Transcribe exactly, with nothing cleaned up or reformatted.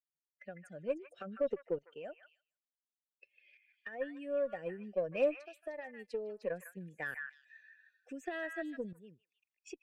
그럼 저는 광고 듣고 올게요. 아이유 나윤권의 첫사랑이죠 들었습니다. 구사삼구 님,